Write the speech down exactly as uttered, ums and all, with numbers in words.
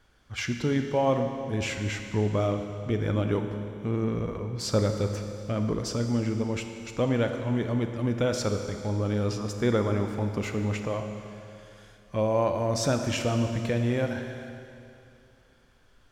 a sütőipar, és, és próbál minél nagyobb ö, szeretet ebből a szegmensből, de most, most amire, ami, amit, amit el szeretnék mondani, az, az tényleg nagyon fontos, hogy most a, a, a Szent István napi kenyér,